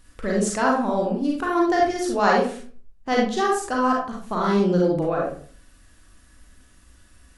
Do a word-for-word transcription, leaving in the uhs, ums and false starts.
Prince got home, he found that his wife had just got a fine little boy.